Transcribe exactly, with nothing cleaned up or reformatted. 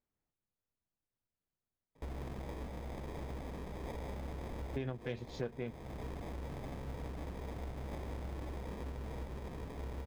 Sì, non penso ci sia tempo.